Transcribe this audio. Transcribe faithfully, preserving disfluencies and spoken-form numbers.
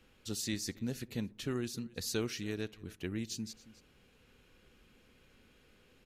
also see significant tourism associated with the regions.